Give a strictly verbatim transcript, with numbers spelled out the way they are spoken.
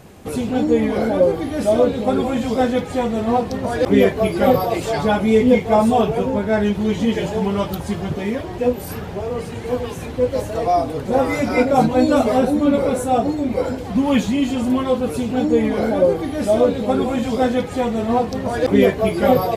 cinquenta euros. Quando eu vejo o gajo a puxar da nota, já vi aqui cá modos a pagarem duas gigas com uma nota de cinquenta euros. Já vi aqui cá, ainda a semana passada, duas gigas, uma nota de cinquenta euros. Quando eu vejo o gajo a puxar da nota, vi aqui cá.